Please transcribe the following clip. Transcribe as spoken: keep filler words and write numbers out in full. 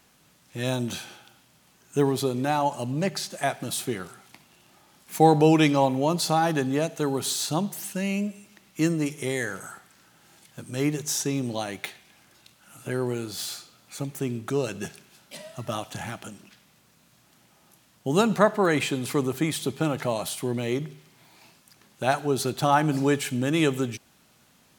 And there was a, now a mixed atmosphere. Foreboding on one side, and yet there was something in the air that made it seem like there was something good about to happen. Well, then preparations for the Feast of Pentecost were made. That was a time in which many of the